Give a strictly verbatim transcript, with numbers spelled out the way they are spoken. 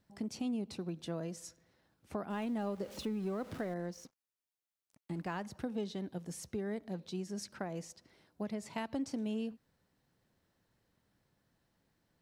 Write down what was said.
Continue to rejoice, for I know that through your prayers and God's provision of the Spirit of Jesus Christ, what has happened to me